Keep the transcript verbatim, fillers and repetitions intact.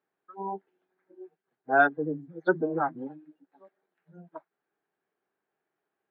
À, thì rất đơn giản.